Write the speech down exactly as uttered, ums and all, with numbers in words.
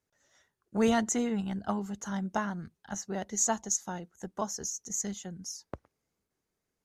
We are doing an overtime ban as we are dissatisfied with the boss's decisions.